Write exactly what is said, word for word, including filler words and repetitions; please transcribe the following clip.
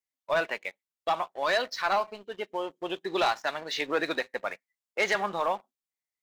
Oil থেকে। তো আমরা অয়েল ছাড়াও কিন্তু যে প্রযুক্তিগুলো আছে আমরা কিন্তু সেগুলো দিকেও দেখতে পারি। এই যেমন ধরো